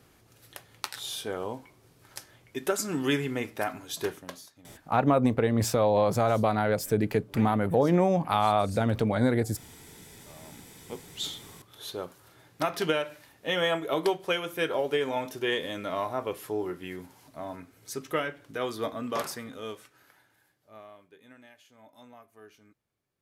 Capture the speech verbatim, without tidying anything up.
So it doesn't really make that much difference. Armádny priemysel zarába najviac vtedy, keď tu máme vojnu a dajme tomu energetický. Oops. So, not too bad. Anyway, I'm, I'll go play with it all day long today, and I'll have a full review. Um, subscribe. That was an unboxing of um, the international unlock version.